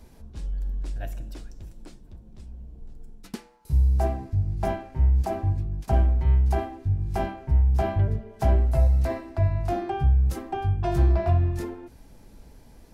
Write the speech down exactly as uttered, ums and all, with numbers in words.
Let's get to it.